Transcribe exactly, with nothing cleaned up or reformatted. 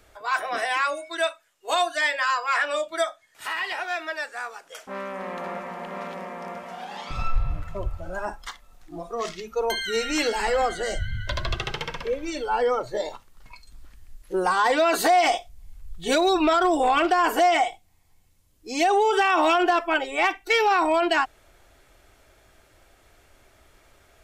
વાહ આ ઉપડ્યો વહુ જાય ને આ વાહમાં ઉપડ્યો હાલ હવે મને જવા દે તો ખરા મારો દીકરો કેવી લાયો છે કેવી લાયો છે લાયો છે જેવું મારું હોન્ડા છે એવું જ આ હોન્ડા પણ એક્ટિવા હોન્ડા